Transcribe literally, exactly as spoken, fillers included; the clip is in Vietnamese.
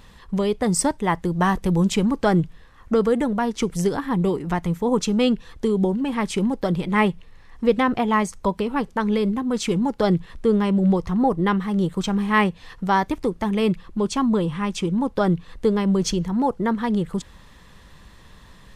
với tần suất là từ ba tới bốn chuyến một tuần. Đối với đường bay trục giữa Hà Nội và thành phố Hồ Chí Minh từ bốn mươi hai chuyến một tuần hiện nay, Vietnam Airlines có kế hoạch tăng lên năm mươi chuyến một tuần từ ngày mùng một tháng một năm hai nghìn không trăm hai mươi hai và tiếp tục tăng lên một trăm mười hai chuyến một tuần từ ngày mười chín tháng một năm hai nghìn không trăm hai mươi hai.